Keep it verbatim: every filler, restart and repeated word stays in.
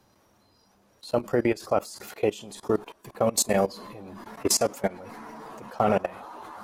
Some previous classifications grouped the cone snails in a subfamily, the Coninae.